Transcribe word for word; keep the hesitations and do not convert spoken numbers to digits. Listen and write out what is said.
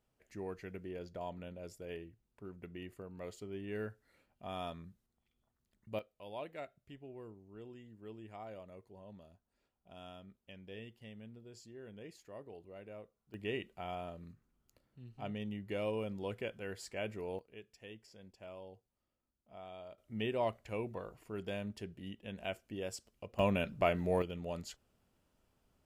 Georgia to be as dominant as they proved to be for most of the year. Um, but a lot of guy, people were really, really high on Oklahoma. Um, and they came into this year and they struggled right out the gate. Um, mm-hmm. I mean, you go and look at their schedule. It takes until uh, mid-October for them to beat an F B S opponent by more than one score.